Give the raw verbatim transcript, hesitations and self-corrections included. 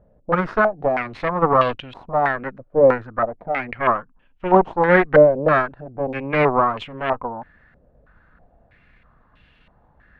When he sat down, some of the relatives smiled at the phrase about a kind heart, for which the late baronet had been in no wise remarkable.